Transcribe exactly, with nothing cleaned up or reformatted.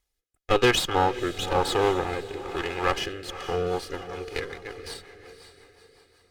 Other small groups also arrived, including Russians, Poles, and Hungarians.